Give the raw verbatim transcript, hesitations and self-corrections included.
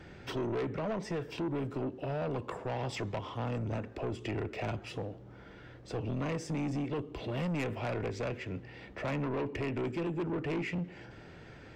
fluid wave, but I want to see that fluid wave go all across or behind that posterior capsule. So nice and easy. Look, plenty of hydrodissection. Trying to rotate, do we get a good rotation?